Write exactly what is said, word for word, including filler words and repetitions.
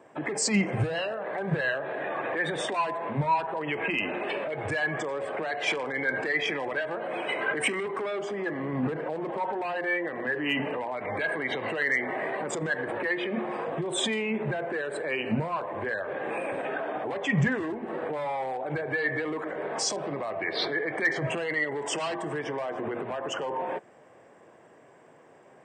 You can see there and there, there's a slight mark on your key. A dent or a scratch or an indentation or whatever. If you look closely and on the proper lighting and maybe well, definitely some training and some magnification, you'll see that there's a mark there. What you do, well, and they, they look at something about this. It, it takes some training and we'll try to visualize it with the microscope.